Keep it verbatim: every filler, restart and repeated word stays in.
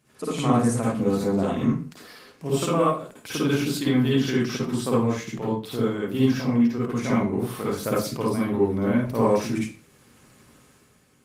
Co trzymamy z takim rozwiązaniem? Potrzeba przede wszystkim większej przepustowości pod większą liczbę pociągów w stacji Poznań Główny. To oczywiście